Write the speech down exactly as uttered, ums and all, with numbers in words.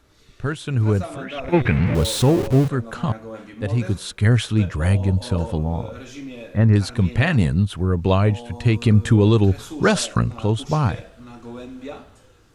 The person who had first spoken was so overcome that he could scarcely drag himself along, and his companions were obliged to take him to a little restaurant close by.